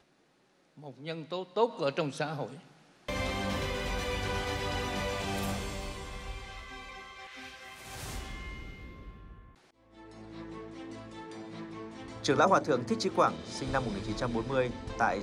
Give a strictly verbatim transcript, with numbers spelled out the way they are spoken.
một nhân tố tốt ở trong xã hội. Trưởng lão Hòa thượng Thích Trí Quảng sinh năm một nghìn chín trăm bốn mươi tại